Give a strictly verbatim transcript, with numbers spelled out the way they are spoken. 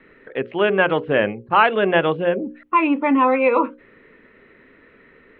It's Lynn Nettleton. Hi, Lynn Nettleton. Hi, Ephraim. How are you?